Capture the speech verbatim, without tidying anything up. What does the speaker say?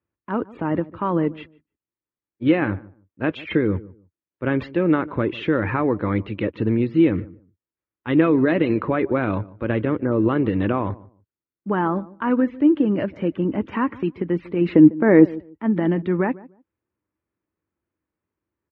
outside of college. Yeah, that's true, but I'm still not quite sure how we're going to get to the museum. I know Reading quite well, but I don't know London at all. Well, I was thinking of taking a taxi to the station first, and then a direct